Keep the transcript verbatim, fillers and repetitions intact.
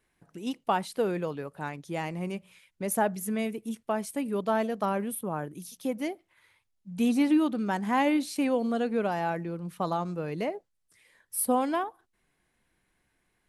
İlk başta öyle oluyor kanki. Yani hani mesela bizim evde ilk başta Yoda ile Darius vardı. İki kedi, deliriyordum ben. Her şeyi onlara göre ayarlıyorum falan böyle. Sonra